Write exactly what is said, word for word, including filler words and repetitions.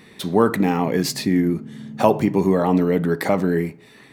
work now is to help people who are on the road to recovery